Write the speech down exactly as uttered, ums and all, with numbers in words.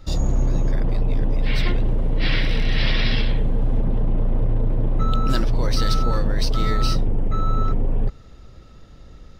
really crappy on the R P Ms, but... And then of course there's four of our skiers.